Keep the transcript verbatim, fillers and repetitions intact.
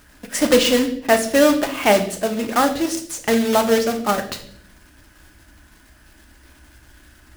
The exhibition has filled the heads of the artists and lovers of art.